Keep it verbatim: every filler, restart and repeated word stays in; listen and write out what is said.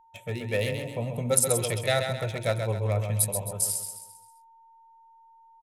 فريق بعينه، فممكن بس لو شجعت ممكن اشجع ليفربول عشان صلاح بس.